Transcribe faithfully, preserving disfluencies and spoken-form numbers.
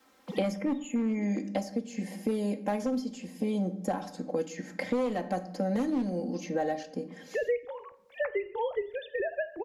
Et est-ce que tu, est-ce que tu fais, par exemple, si tu fais une tarte ou quoi, tu crées la pâte toi-même ou, ou tu vas l'acheter?